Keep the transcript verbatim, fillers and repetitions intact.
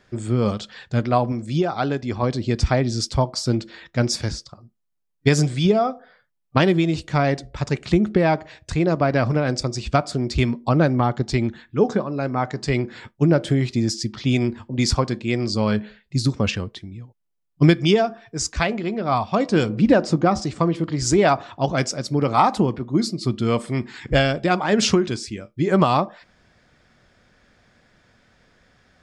wird, da glauben wir alle, die heute hier Teil dieses Talks sind, ganz fest dran. Wer sind wir? Meine Wenigkeit, Patrick Klinkberg, Trainer bei der hunderteinundzwanzig Watt zu den Themen Online-Marketing, Local Online-Marketing und natürlich die Disziplin, um die es heute gehen soll, die Suchmaschinenoptimierung. Und mit mir ist kein geringerer heute wieder zu Gast. Ich freue mich wirklich sehr, auch als als Moderator begrüßen zu dürfen, äh, der an allem schuld ist hier, wie immer.